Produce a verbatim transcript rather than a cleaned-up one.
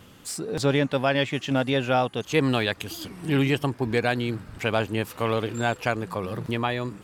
zorientowania się, czy nadjeżdża auto. Ciemno jak jest. Ludzie są pobierani przeważnie w kolory, na czarny kolor. Nie mają